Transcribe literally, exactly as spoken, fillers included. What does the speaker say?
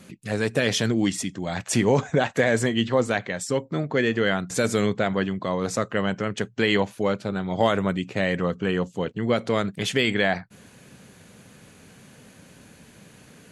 Ez egy teljesen új szituáció, tehát ehhez még így hozzá kell szoknunk, hogy egy olyan szezon után vagyunk, ahol a Sacramento nem csak playoff volt, hanem a harmadik helyről playoff volt nyugaton, és végre